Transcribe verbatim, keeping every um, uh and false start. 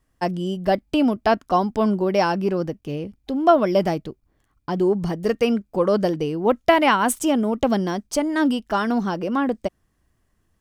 ಆಗಿ ಗಟ್ಟಿಮುಟ್ಟಾದ್ ಕಾಂಪೌಂಡ್ ಗೋಡೆ ಆಗಿರೋದಕ್ಕೆ ತುಂಬಾ ಒಳ್ಳೇದಾಯ್ತು. ಅದು ಭದ್ರತೆನ್ ಕೊಡೋದಲ್ದೇ ಒಟ್ಟಾರೆ ಆಸ್ತಿಯ ನೋಟವನ್ನ ಚೆನ್ನಾಗಿ ಕಾಣೋ ಹಾಗೆ ಮಾಡುತ್ತೆ.